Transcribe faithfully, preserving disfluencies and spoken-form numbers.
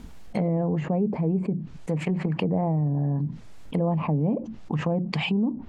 آه، وشوية هريسة فلفل كده، اللي هو الحراق، وشوية طحينة